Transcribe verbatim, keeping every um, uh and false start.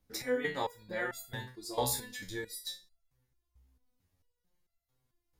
criterion of embarrassment was also introduced.